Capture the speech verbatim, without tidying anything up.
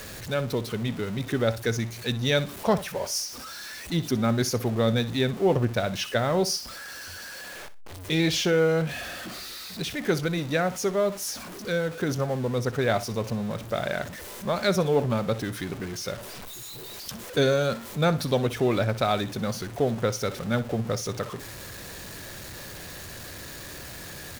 nem tudod, hogy miből mi következik, egy ilyen katyvasz. Így tudnám összefoglalni, egy ilyen orbitális káosz. És, és miközben így játszogatsz, közben mondom, ezek a játszatlanul nagy pályák. Na, ez a normál Battlefield része. Nem tudom, hogy hol lehet állítani azt, hogy Conquestet vagy nem Conquestet, akkor